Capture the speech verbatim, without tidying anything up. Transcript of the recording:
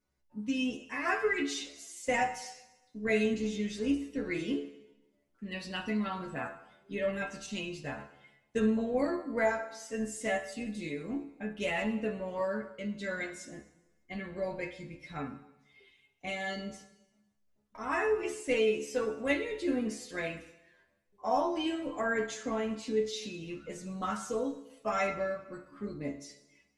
The average set range is usually three, and there's nothing wrong with that. You don't have to change that. The more reps and sets you do, again, the more endurance and, and aerobic you become. And I always say, so when you're doing strength, all you are trying to achieve is muscle fiber recruitment.